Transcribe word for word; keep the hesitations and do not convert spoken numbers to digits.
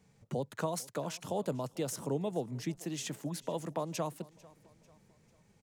Podcast-Gast gekommen, der Matthias Krumme, der beim Schweizerischen Fußballverband arbeitet.